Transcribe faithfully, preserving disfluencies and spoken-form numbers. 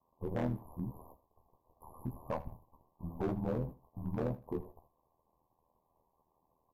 vingt-six, six cents, Beaumont-Montée